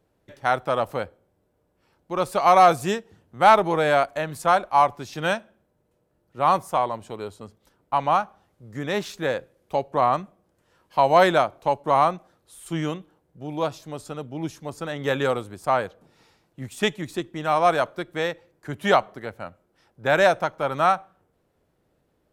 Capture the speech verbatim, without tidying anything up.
her tarafı. Burası arazi. Ver buraya emsal artışını, rant sağlamış oluyorsunuz. Ama güneşle toprağın, havayla toprağın, suyun bulaşmasını, buluşmasını engelliyoruz biz. Hayır. Yüksek yüksek binalar yaptık ve kötü yaptık efendim. Dere yataklarına